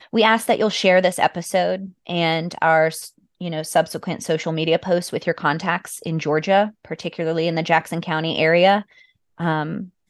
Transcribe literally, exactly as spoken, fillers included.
We ask that you'll share this episode and our, you know, subsequent social media posts with your contacts in Georgia, particularly in the Jackson County area. Um,